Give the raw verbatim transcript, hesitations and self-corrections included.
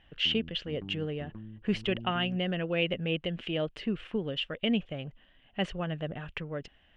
looked sheepishly at Julia, who stood eyeing them in a way that made them feel too foolish for anything, as one of them afterwards